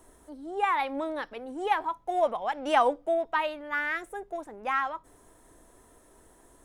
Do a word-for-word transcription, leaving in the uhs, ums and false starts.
เหี้ยอะไรมึงอ่ะเป็นเหี้ยเพราะกูบอกว่าเดี๋ยวกูไปล้างซึ่งกูสัญญาว่า